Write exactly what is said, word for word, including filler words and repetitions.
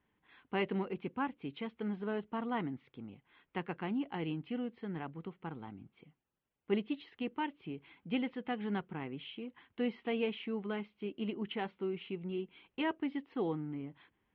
Поэтому эти партии часто называют парламентскими, так как они ориентируются на работу в парламенте. Политические партии делятся также на правящие, то есть стоящие у власти или участвующие в ней, и оппозиционные,